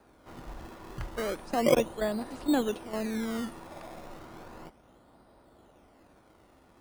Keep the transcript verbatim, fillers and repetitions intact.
Oh, it sounds like Ren. I can never tell anymore.